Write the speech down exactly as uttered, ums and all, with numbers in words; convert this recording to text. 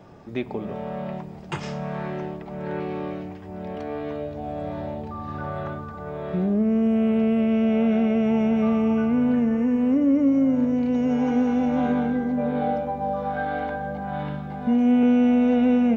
দিয়ে করলো।